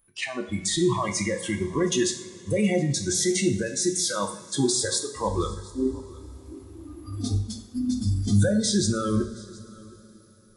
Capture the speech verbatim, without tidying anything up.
The canopy too high to get through the bridges, they head into the city of Venice itself to assess the problem. Venice is known